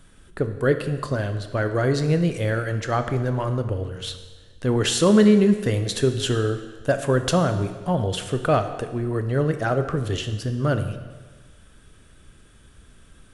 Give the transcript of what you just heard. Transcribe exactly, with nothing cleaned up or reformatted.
of breaking clams by rising in the air and dropping them on the boulders. There were so many new things to observe that for a time we almost forgot that we were nearly out of provisions and money.